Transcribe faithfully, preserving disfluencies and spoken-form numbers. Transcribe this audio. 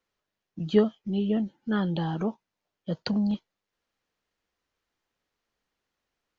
byo niyo ntandaro yatumye